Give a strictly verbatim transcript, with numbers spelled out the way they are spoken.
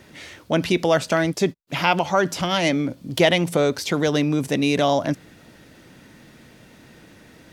when people are starting to have a hard time getting folks to really move the needle. And